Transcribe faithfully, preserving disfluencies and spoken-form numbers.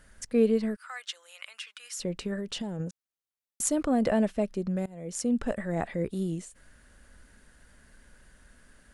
greeted her cordially and introduced her to her chums. His simple and unaffected manner soon put her at her ease.